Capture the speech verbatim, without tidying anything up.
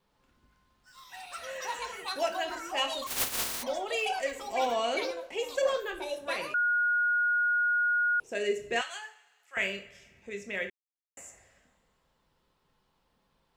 What number spouse? Morty is on. He's still on number three. So there's Bella, Frank, who's married.